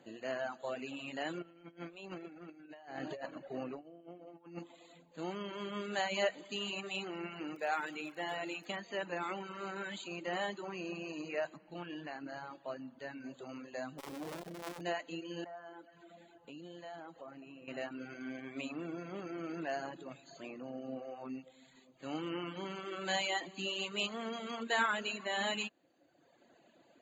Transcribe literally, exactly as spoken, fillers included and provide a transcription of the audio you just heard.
إلا قليلا مما تأكلون ثم يأتي من بعد ذلك سبع شداد يأكل ما قدمتم لهن إلا, إلا قليلا مما تحصنون ثم يأتي من بعد ذلك